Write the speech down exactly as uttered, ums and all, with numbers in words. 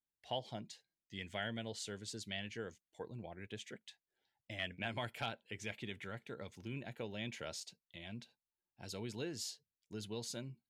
Paul Hunt, the Environmental Services Manager of Portland Water District, and Matt Marcotte, Executive Director of Loon Echo Land Trust, and, as always, Liz, Liz Wilson,